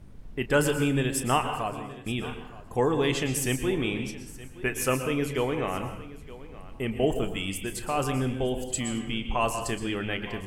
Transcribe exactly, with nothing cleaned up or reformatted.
It doesn't mean that it's not causing it either. Correlation simply means that something is going on in both of these that's causing them both to be positively or negatively